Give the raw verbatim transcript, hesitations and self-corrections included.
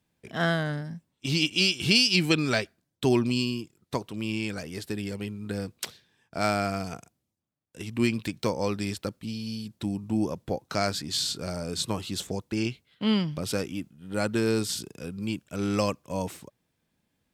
Uh. He, he he even like told me, talked to me like yesterday. I mean the, uh, he doing TikTok all this, tapi to do a podcast is uh, it's not his forte. Mm. Pasal it rather uh, need a lot of